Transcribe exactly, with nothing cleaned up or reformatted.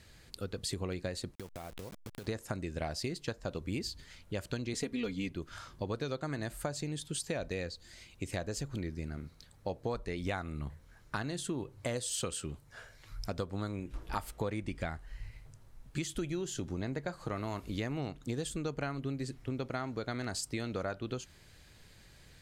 ότι ψυχολογικά είσαι πιο κάτω, ότι θα αντιδράσεις και θα το πεις, γι' αυτό και είσαι επιλογή του. Οπότε εδώ κάνουμε έμφαση στους θεατές. Οι θεατές έχουν τη δύναμη. Οπότε, Γιάννο, αν εσύ έσω σου, να το πούμε αυκορίτικα, πεις του γιού σου που είναι έντεκα χρονών, γε μου, είδες τον το πράγμα, τον το πράγμα που έκαμε αστείο τώρα τούτος.